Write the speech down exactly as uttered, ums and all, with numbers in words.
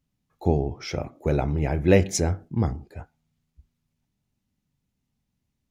Co scha quell'amiaivlezza manca.